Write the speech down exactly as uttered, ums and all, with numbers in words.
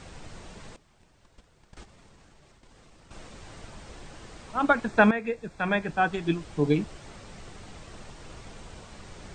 हाँ, बट समय के समय के साथ ये विलुप्त हो गई।